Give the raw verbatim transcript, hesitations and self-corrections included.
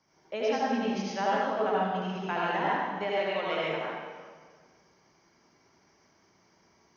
Es administrado por la Municipalidad de Recoleta.